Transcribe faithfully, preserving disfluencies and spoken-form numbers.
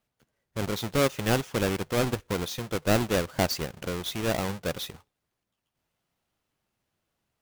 El resultado final fue la virtual despoblación total de Abjasia, reducida a un tercio.